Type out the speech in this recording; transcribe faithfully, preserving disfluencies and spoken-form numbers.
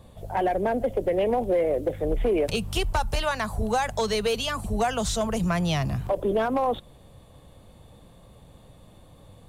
alarmantes que tenemos de, de femicidios. ¿Qué papel van a jugar o deberían jugar los hombres mañana? Opinamos